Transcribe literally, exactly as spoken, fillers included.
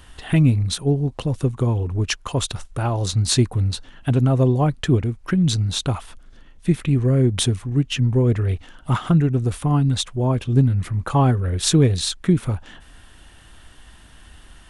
hangings, all cloth of gold, which cost a thousand sequins, and another like to it of crimson stuff, fifty robes of rich embroidery, a hundred of the finest white linen from Cairo, Suez, Kufa,